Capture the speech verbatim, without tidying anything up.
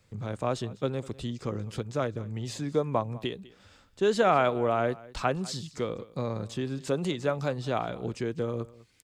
品牌发行 N F T 可能存在的迷思跟盲点。接下来我来谈几个，呃，其实整体这样看下来，我觉得